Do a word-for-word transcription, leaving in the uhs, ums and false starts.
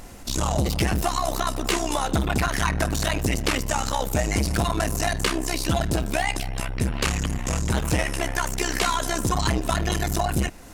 Ich kämpfe auch ab und zu mal, doch mein Charakter beschränkt sich nicht darauf. Wenn ich komme, setzen sich Leute weg. Erzählt mir das gerade so ein wandelndes Häufchen.